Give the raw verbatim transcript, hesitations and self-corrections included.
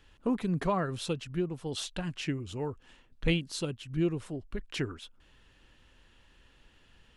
Who can carve such beautiful statues or paint such beautiful pictures?